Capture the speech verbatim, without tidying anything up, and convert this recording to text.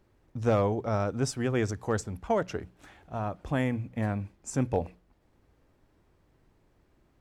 though, uh, this really is a course in poetry, uh, plain and simple.